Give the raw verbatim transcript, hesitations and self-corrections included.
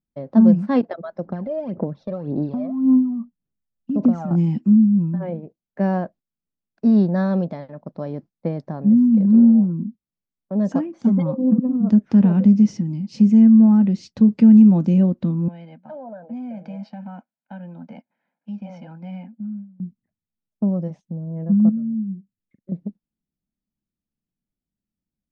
え、多分はい。埼玉とかで、こう広いあ家あ、いいとか、ですね。うん。はい、がいいなみたいなことは言ってたんですけど、うんうん。ま、なんか自然埼玉、うん、のだったらあれそうです。ですよね、自然もあるし、東京にも出ようと思えれば、そうなんですよね、電ね。車があるので、いいですはい。よね。うん。そうですね、うーだからん。